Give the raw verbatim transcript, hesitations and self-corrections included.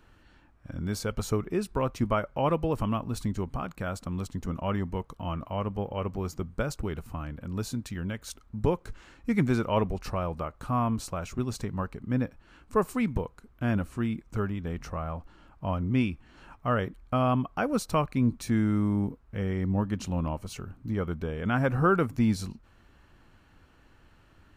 And this episode is brought to you by Audible. If I'm not listening to a podcast, I'm listening to an audiobook on Audible. Audible is the best way to find and listen to your next book. You can visit audibletrial.com slash real estate market minute for a free book and a free thirty-day trial on me. All right. Um, I was talking to a mortgage loan officer the other day, and I had heard of these